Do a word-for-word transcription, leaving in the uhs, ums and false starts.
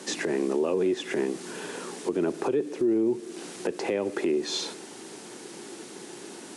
string, the low E string. We're going to put it through the tail piece